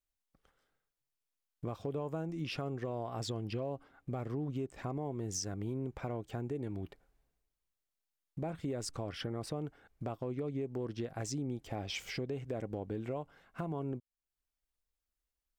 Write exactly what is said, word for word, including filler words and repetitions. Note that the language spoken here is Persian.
و خداوند ایشان را از آنجا بر روی تمام زمین پراکنده نمود. برخی از کارشناسان بقایای برج عظیمی کشف شده در بابل را همان